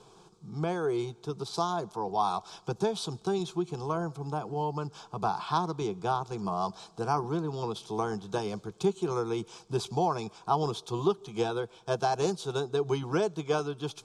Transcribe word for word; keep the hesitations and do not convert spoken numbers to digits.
Mary to the side for a while. But there's some things we can learn from that woman about how to be a godly mom that I really want us to learn today. And particularly this morning, I want us to look together at that incident that we read together just a